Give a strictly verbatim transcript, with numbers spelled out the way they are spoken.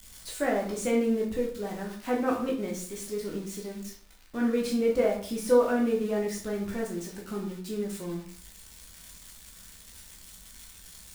Fred, descending the poop ladder, had not witnessed this little incident. On reaching the deck, he saw only the unexplained presence of the convict uniform.